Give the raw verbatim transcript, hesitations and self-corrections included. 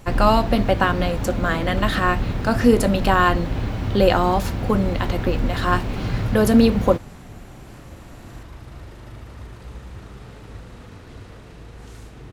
ก็เป็นไปตามในจดหมายนั้นนะคะก็คือจะมีการ lay off คุณอัฐกฤษนะคะโดยจะมีผล